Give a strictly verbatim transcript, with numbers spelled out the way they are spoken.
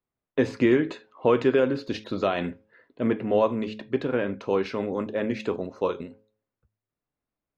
Es gilt, heute realistisch zu sein, damit morgen nicht bittere Enttäuschung und Ernüchterung folgen.